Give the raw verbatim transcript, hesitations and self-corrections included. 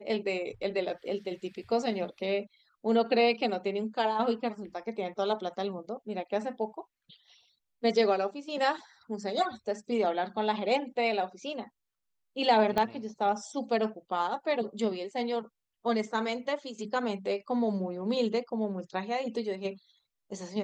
el de, el de la- el del típico señor que uno cree que no tiene un carajo y que resulta que tiene toda la plata del mundo. Mira que hace poco me llegó a la oficina un señor, entonces pidió hablar con la gerente de la oficina. Y la verdad que Ujú. yo estaba súper ocupada, pero yo vi el señor, honestamente, físicamente, como muy humilde, como muy trajeadito. Y yo dije, ese señor